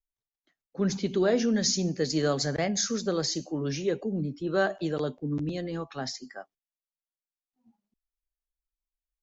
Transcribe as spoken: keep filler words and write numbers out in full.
Constitueix una síntesi dels avenços de la psicologia cognitiva i de l'economia neoclàssica.